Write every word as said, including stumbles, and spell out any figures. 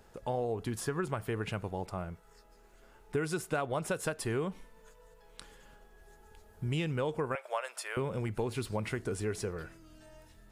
Oh, dude, Sivir's my favorite champ of all time. There's this that one set set two. Me and Milk were ranked one and two, and we both just one tricked Azir Sivir.